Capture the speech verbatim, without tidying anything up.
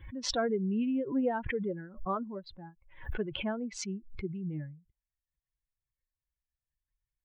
to start immediately after dinner on horseback for the county seat to be married.